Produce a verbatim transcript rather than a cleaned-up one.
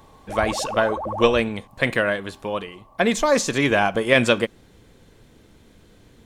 advice about willing Pinker out of his body. And he tries to do that, but he ends up getting